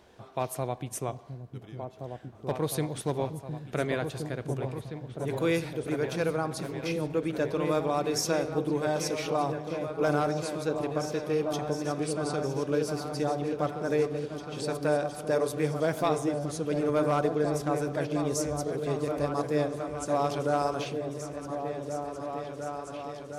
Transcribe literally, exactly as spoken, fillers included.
Václava Pícla. Poprosím o slovo premiéra České republiky. Děkuji. Dobrý večer. V rámci funkčního období této nové vlády se podruhé sešla plenární schůze tripartity. Připomínám, že jsme se dohodli se sociálními partnery, že se v té, v té rozběhové fázi působení nové vlády budeme scházet každý měsíc, protože těch témat je celá řada. Naší